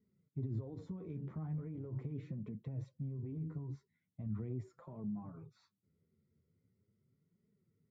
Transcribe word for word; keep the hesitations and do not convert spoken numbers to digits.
It is also a primary location to test new vehicles and race car models.